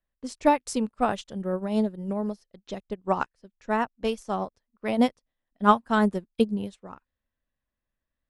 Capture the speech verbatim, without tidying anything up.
This tract seemed crushed under a rain of enormous ejected rocks of trap, basalt, granite, and all kinds of igneous rock.